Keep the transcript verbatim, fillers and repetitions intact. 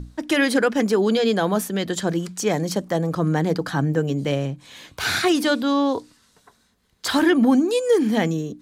학교를 졸업한 지 오 년이 넘었음에도 저를 잊지 않으셨다는 것만 해도 감동인데 다 잊어도 저를 못 잊는다니